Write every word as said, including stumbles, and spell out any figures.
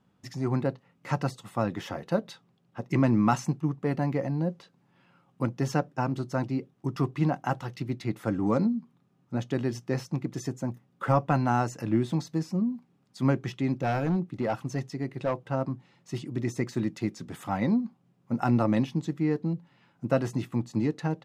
Jahrhundert katastrophal gescheitert, hat immer in Massenblutbädern geendet und deshalb haben sozusagen die Utopien an Attraktivität verloren. An der Stelle dessen gibt es jetzt ein körpernahes Erlösungswissen, zum Beispiel bestehend darin, wie die achtundsechziger geglaubt haben, sich über die Sexualität zu befreien und anderer Menschen zu werden. Und da das nicht funktioniert hat,